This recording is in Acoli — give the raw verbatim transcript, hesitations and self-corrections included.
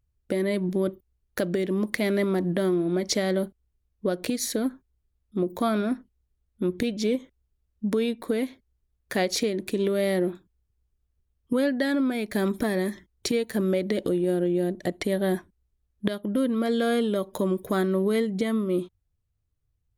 bene but kabedo mukene madongo macalo Wakiso, Mukono, Mpigi, Buikwe kacel ki Lwero. Wel dano ma i Kampala tye ka mede oyotoyot atika dok dud ma loyo lok kom kwano wel jami